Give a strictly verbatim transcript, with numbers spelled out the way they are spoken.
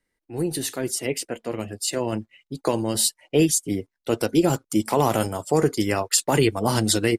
Muinsuskaitse ekspertorganisatsioon ICOMOS Eesti toetab igati Kalaranna fordi jaoks parima lahenduse leidmist.